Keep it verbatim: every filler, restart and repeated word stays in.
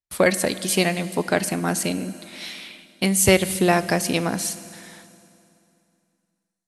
fuerza y quisieran enfocarse más en, en ser flacas y demás.